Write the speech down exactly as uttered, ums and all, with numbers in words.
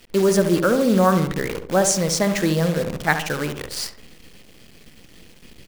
It was of the early Norman period, less than a century younger than Castra Regis.